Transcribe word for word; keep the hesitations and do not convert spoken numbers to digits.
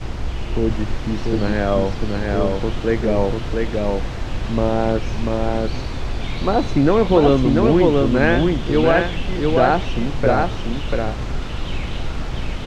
Foi difícil, na real, na real, foi legal, foi legal, mas, mas, mas assim, não enrolando assim, não muito, enrolando né? muito, eu né? acho que eu dá acho sim, pra, sim, pra